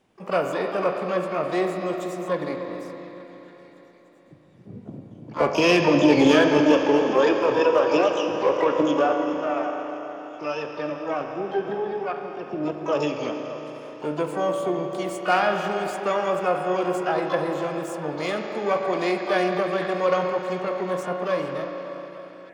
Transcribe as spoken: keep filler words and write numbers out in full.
É um prazer tê-lo aqui mais uma vez em Notícias Agrícolas. Ok, bom dia Guilherme, bom dia a todos. Aí o prazer é da gente, a oportunidade de estar esclarecendo algumas dúvidas e o acontecimento da região. Ildefonso, em que estágio estão as lavouras aí da região nesse momento? A colheita ainda vai demorar um pouquinho para começar por aí, né?